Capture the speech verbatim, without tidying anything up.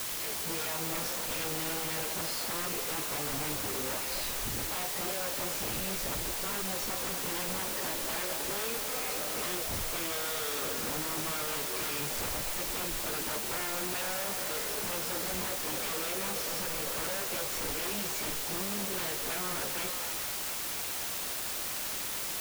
digamos, en el pastor económico de Dios. Ha creado conciencia de todos nosotros queremos tratar de este modo de que se respete el protocolo. Nosotros lo que queremos sobre todo que se ve y se cumpla todo